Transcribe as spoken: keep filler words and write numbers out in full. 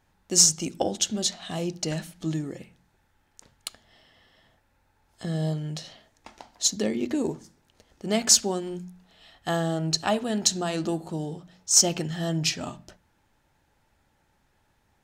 This is the ultimate high-def Blu-ray. And so there you go. The next one, and I went to my local second-hand shop.